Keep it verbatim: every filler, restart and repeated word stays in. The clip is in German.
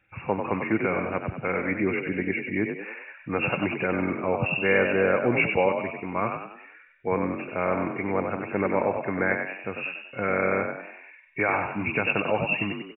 vom Computer und habe äh, Videospiele gespielt. Und das hat mich dann auch sehr, sehr unsportlich gemacht. Und ähm, irgendwann habe ich dann aber auch gemerkt, dass äh, ja, mich das dann auch ziemlich